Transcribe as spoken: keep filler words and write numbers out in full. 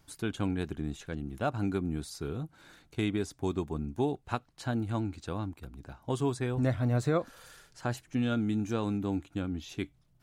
뉴스를 정리해드리는 시간입니다. 방금 뉴스 케이비에스 보도본부 박찬형 기자와 함께합니다. 어서 오세요. 네, 안녕하세요. 사십 주년 민주화운동 기념식